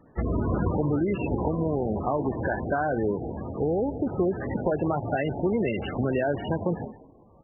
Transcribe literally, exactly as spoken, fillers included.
como lixo, como algo descartável, ou pessoas que se pode matar impunemente, como aliás já aconteceu.